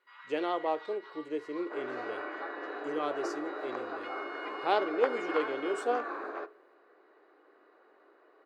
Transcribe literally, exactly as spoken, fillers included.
Cenab-ı Hakk'ın kudretinin elinde, iradesinin elinde. Her ne vücuda geliyorsa